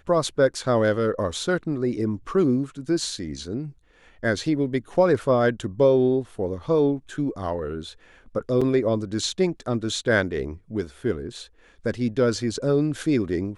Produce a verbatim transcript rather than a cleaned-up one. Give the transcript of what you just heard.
Prospects, however, are certainly improved this season, as he will be qualified to bowl for the whole two hours, but only on the distinct understanding with Phyllis that he does his own fielding